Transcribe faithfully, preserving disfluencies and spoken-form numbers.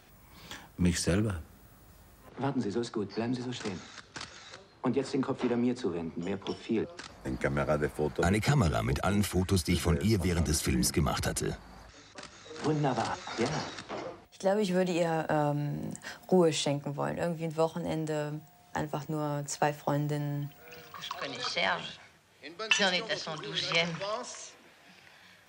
Mich selber. Warten Sie, so ist gut. Bleiben Sie so stehen. Und jetzt den Kopf wieder mir zuwenden. Mehr Profil. Eine Kamera mit allen Fotos, die ich von ihr während des Films gemacht hatte. Wunderbar, ja. Ich glaube, ich würde ihr ähm, Ruhe schenken wollen. Irgendwie ein Wochenende, einfach nur zwei Freundinnen. Je connais Serge. Il en est à son douzième.